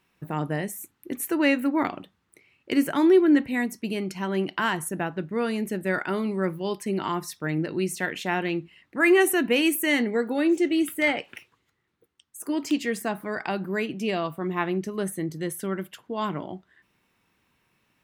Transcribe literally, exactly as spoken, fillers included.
with all this. It's the way of the world. It is only when the parents begin telling us about the brilliance of their own revolting offspring that we start shouting, "Bring us a basin! We're going to be sick!" School teachers suffer a great deal from having to listen to this sort of twaddle